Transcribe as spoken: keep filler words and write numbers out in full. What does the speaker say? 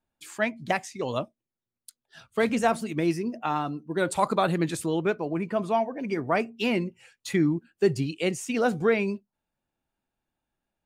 Frank Gaxiola. Frank is absolutely amazing. Um, we're going to talk about him in just a little bit, but when he comes on, we're going to get right into the D N C. Let's bring